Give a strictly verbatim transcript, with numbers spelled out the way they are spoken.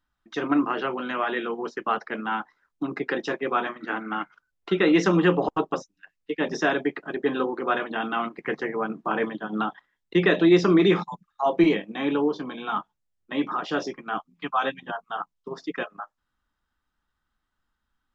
German भाषा बोलने वाले लोगों से बात करना, उनके कल्चर के बारे में जानना। ठीक है, ये सब मुझे बहुत पसंद है। ठीक है, जैसे अरबिक अरबियन लोगों के बारे में जानना, उनके कल्चर के बारे बारे में जानना। ठीक है, तो ये सब मेरी हॉबी है, नए लोगों से मिलना, नई भाषा सीखना, उनके बारे में जानना, दोस्ती करना।